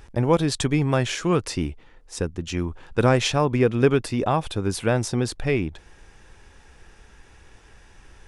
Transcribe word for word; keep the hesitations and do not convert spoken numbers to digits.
"And what is to be my surety," said the Jew, "that I shall be at liberty after this ransom is paid?"